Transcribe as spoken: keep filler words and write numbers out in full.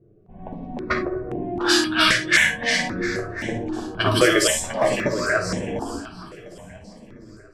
I'm like